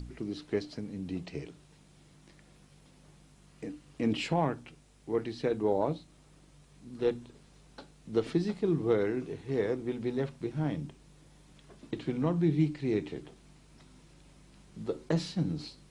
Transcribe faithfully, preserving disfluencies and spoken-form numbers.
to this question in detail. In, in short, what he said was that the physical world here will be left behind. It will not be recreated. The essence